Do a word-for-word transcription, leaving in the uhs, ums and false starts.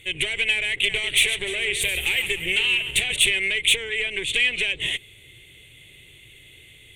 Driving that AccuDoc Chevrolet said, I did not touch him. Make sure he understands that.